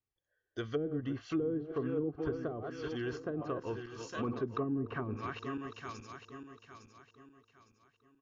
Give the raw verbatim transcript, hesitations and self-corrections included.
The Verdigris flows from north to south through the center of Montgomery County.